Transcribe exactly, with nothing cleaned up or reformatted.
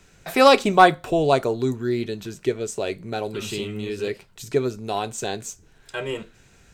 I feel like he might pull like a Lou Reed and just give us like Metal Machine, Machine music. music. Just give us nonsense. I mean,